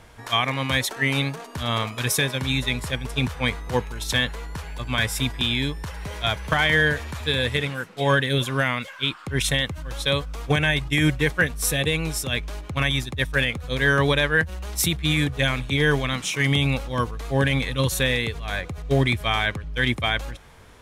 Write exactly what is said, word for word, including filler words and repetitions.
bottom of my screen, um, but it says I'm using seventeen point four percent of my C P U. Uh, prior to hitting record, it was around eight percent or so. When I do different settings, like when I use a different encoder or whatever, C P U down here when I'm streaming or recording, it'll say like forty-five or thirty-five percent.